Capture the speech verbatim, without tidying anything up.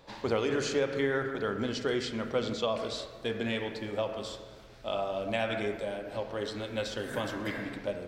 With our leadership here, with our administration, our president's office, they've been able to help us uh, navigate that and help raise the necessary funds so we can be competitive.